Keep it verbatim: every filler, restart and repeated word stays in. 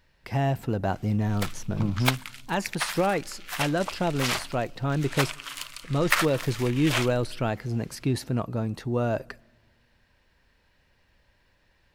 careful about the announcement. Mm-hmm. As for strikes, I love travelling at strike time because most workers will use a rail strike as an excuse for not going to work.